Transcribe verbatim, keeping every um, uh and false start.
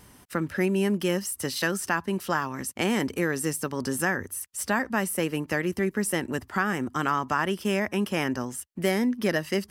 From premium gifts to show-stopping flowers and irresistible desserts, start by saving thirty-three percent with Prime on all body care and candles. Then get a fifty